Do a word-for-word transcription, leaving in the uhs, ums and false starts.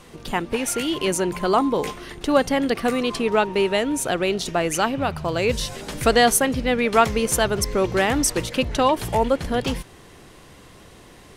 Campesi is in Colombo to attend a community rugby events arranged by Zahira College for their Centenary Rugby Sevens programs, which kicked off on the thirty-first.